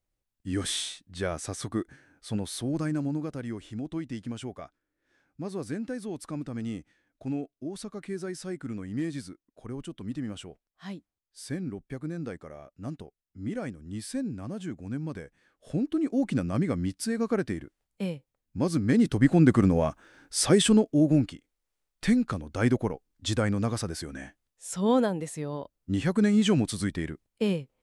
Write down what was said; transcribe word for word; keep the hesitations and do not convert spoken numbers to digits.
よし、じゃあ早速その壮大な物語を紐解いていきましょうか。まずは全体像をつかむためにこの大阪経済サイクルのイメージ図、これをちょっと見てみましょう。はい。せんろっぴゃくねんだいからなんと未来のにせんななじゅうごねんまで本当に大きな波がみっつ描かれている。ええ。まず目に飛び込んでくるのは最初の黄金期、天下の台所、時代の長さですよね。そうなんですよ。にひゃくねん以上も続いている。ええ。